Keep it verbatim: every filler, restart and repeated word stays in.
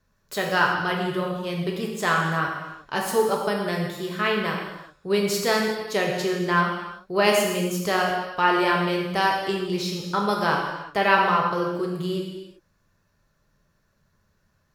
ꯆꯥꯒ ꯃꯔꯤꯔꯣꯝ ꯍꯦꯟꯕꯒꯤ ꯆꯥꯡꯅ ꯑꯁꯣꯛ ꯑꯄꯟ ꯅꯪꯈꯤ ꯍꯥꯏꯅ ꯋꯤꯟꯁꯇꯟ ꯆꯔꯆꯤꯜꯅ ꯋꯦꯁꯠꯃꯤꯟꯁꯇꯔ ꯄꯥꯔꯂꯤꯌꯥꯃꯦꯟꯠꯇ ꯏꯪ ꯂꯤꯁꯤꯡ ꯑꯃꯒ ꯇꯔꯥꯃꯥꯄꯜ ꯀꯨꯟꯒꯤ